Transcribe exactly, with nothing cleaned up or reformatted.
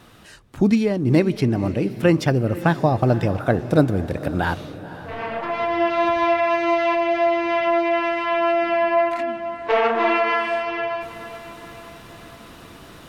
புதிய நினைவு சின்னம் ஒன்றை பிரெஞ்சு அதிபர் பிரான்சுவா ஹொலந்தே அவர்கள் திறந்து வைத்திருக்கின்றார்.